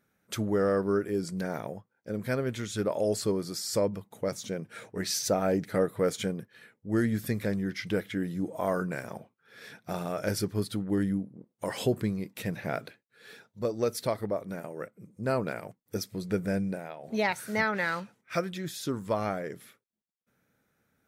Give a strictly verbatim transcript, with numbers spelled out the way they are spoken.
to wherever it is now. And I'm kind of interested also as a sub question or a sidecar question, where you think on your trajectory you are now, uh, as opposed to where you are hoping it can head. But let's talk about now, right? now, now, as opposed to then now. Yes, now, now. How did you survive